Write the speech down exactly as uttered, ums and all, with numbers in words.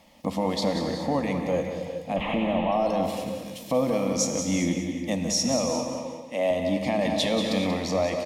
before we started recording, but I've seen a lot of photos of you in the snow, and you kind of joked and was like,